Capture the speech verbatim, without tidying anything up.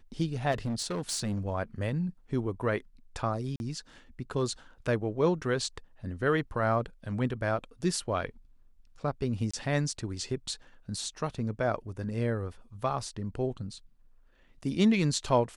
He had himself seen white men who were great Thais because they were well dressed and very proud and went about this way, clapping his hands to his hips and strutting about with an air of vast importance. The Indians told